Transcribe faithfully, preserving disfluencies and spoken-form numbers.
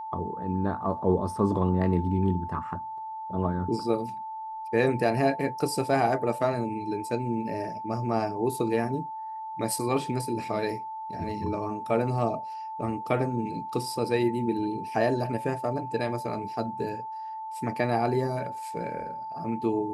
او ان او, أو استصغر يعني الجميل بتاع حد. ايه رايك؟ بالظبط. فهمت، يعني هي هي القصة فيها عبرة فعلا إن الإنسان آه، مهما وصل يعني ما يستظهرش الناس اللي حواليه. يعني لو هنقارنها، لو هنقارن قصة زي دي بالحياة اللي احنا فيها فعلا، تلاقي مثلا حد في مكانة عالية، في عنده